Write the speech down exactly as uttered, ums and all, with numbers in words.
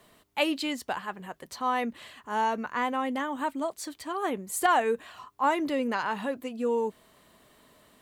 ages but haven't had the time, um, and I now have lots of time. So I'm doing that. I hope that you're